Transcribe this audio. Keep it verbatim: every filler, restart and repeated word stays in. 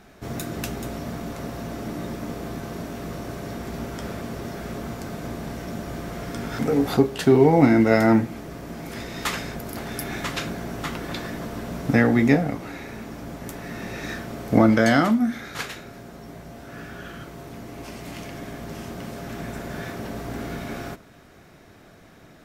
Little hook tool, and um, there we go. One down.